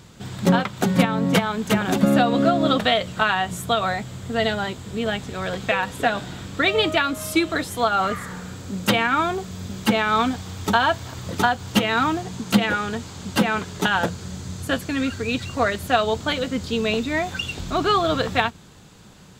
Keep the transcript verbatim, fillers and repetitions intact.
Up, down, down, down, up. So we'll go a little bit uh, slower because I know like we like to go really fast. So breaking it down super slow. It's down, down, up, up, down, down, down, up. So it's going to be for each chord. So we'll play it with a G major. And we'll go a little bit fast.